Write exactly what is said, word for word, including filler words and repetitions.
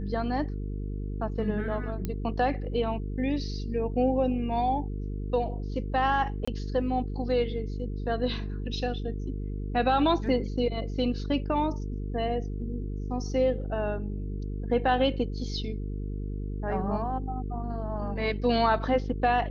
bien-être. Enfin, c'est le, l'hormone du contact. Et en plus, le ronronnement, bon, c'est pas extrêmement prouvé. J'ai essayé de faire des recherches là-dessus. Mais apparemment, c'est, c'est, c'est une fréquence qui serait censée euh, réparer tes tissus, par exemple. Oh. Mais bon, après, c'est pas